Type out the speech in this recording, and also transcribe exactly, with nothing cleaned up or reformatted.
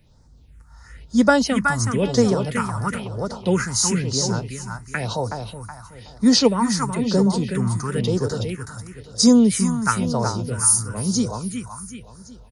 一般像保罗这样的大魔头都是性别男，爱好女。于是王室就根据董卓的这个特点，精心打造一个死亡计划。